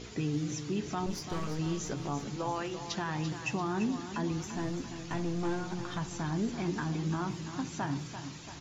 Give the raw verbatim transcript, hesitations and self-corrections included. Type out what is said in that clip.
things, we found stories about Loy Chai Chuan, Alisan, Alima Hassan, and Alima Hassan.